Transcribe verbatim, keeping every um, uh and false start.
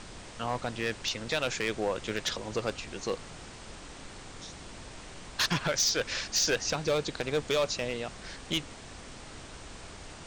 然后感觉平价的水果就是橙子和橘子。是是，香蕉就肯定跟不要钱一样，一